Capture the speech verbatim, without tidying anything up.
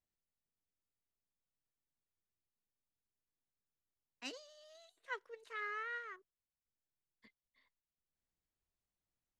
เอ้ยขอบคุณค่ะ